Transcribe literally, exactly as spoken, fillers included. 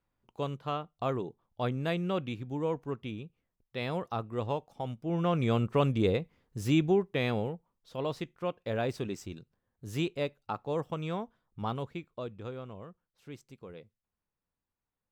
উৎকণ্ঠা আৰু অন্যান্য দিশবোৰৰ প্ৰতি তেওঁৰ আগ্ৰহক সম্পূৰ্ণ নিয়ন্ত্ৰণ দিয়ে যিবোৰ তেওঁ চলচ্চিত্ৰত এৰাই চলিছিল, যি এক আকৰ্ষণীয় মানসিক অধ্যয়নৰ সৃষ্টি কৰে।